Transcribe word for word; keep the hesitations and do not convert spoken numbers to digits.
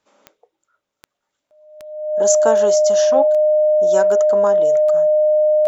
расскажи стишок ягодка малинка